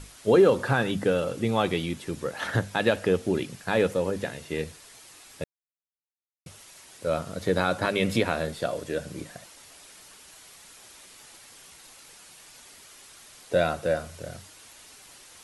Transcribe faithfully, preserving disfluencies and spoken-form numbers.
我有看一个另外一个 YouTuber， 他叫哥布林，他有时候会讲一些，对吧？而且他他年纪还很小，我觉得很厉害。对啊，对啊，对啊。